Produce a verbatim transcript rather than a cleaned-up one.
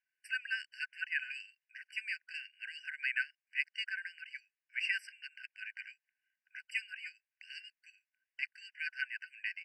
ముస్లింల ఆధ్వర్యంలో నృత్యం యొక్క మనోహరమైన వ్యక్తీకరణ మరియు విషయ సంబంధ పరిధులు నృత్యం మరియు భావనకు ఎక్కువ ప్రాధాన్యత ఉండేది.